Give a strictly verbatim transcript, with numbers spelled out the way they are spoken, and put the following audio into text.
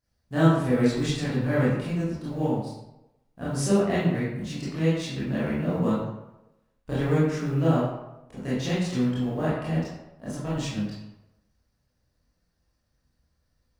Now the fairies wished her to marry the king of the dwarfs, and was so angry when she declared she would marry no one but her own true love that they changed her into a white cat as a punishment.